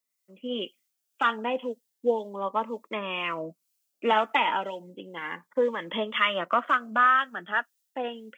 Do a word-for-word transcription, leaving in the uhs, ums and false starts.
ที่ฟังได้ทุกวงแล้วก็ทุกแนวแล้วแต่อารมณ์จริงนะคือเหมือนเพลงไทยอ่ะก็ฟังบ้างเหมือนถ้าเพลงเพ